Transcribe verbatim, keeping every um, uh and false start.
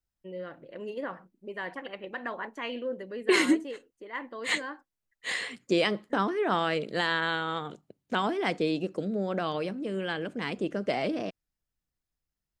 Được, để em nghĩ rồi. Bây giờ chắc là em phải bắt đầu ăn chay luôn từ bây giờ ấy chị. Chị đã ăn tối chưa? Chị ăn tối rồi, là tối là chị cũng mua đồ giống như là lúc nãy chị có kể em